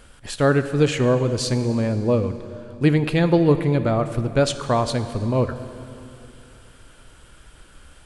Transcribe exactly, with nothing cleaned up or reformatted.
I started for the shore with a single-man load, leaving Campbell looking about for the best crossing for the motor.